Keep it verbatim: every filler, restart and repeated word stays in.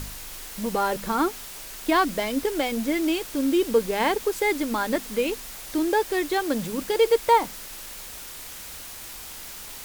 मबारखां! क्या bank manager ने तुं'दी बगैर कुसै जमानत दे तुं'दा कर्जा मंजूर करी दित्ता ऐ?